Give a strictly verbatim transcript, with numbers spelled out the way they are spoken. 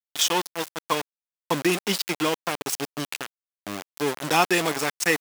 Shows ausverkauft, von denen ich geglaubt habe, das wird nie klappen. So, und da hat er immer gesagt, safe,